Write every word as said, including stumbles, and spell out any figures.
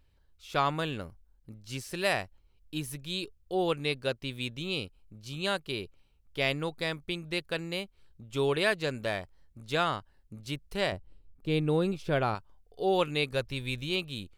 शामल न जिसलै इसगी होरनें गतिविधियें जि'यां के कैनो-कैंपिंग दे कन्नै जोड़ेआ जंदा ऐ जां जित्थै कैनोइंग छड़ा होरनें गतिविधियें गी